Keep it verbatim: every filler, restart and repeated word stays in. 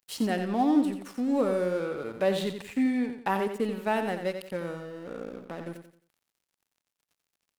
finalement, du coup, euh, bah, j'ai pu arrêter le van avec euh, bah, le